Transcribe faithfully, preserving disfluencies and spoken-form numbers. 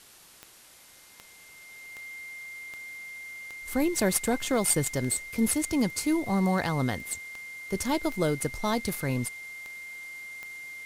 Frames are structural systems consisting of two or more elements. The type of loads applied to frames